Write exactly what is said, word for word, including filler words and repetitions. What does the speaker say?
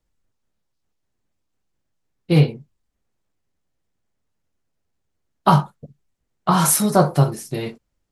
ええ。あ、あ、そうだったんですね。